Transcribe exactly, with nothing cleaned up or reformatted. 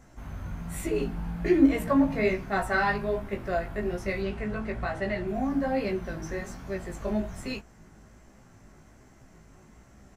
Sí, es como que pasa algo que todavía pues, no sé bien qué es lo que pasa en el mundo y entonces pues es como, sí,